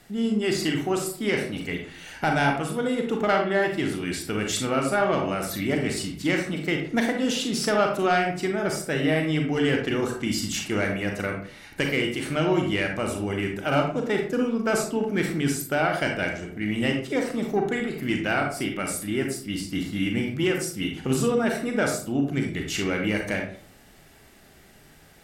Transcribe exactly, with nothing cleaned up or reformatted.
не сельхозтехникой. Она позволяет управлять из выставочного зала в Лас-Вегасе техникой, находящейся в Атланте на расстоянии более трех тысяч километров. Такая технология позволит работать в труднодоступных местах, а также применять технику при ликвидации последствий стихийных бедствий в зонах, недоступных для человека.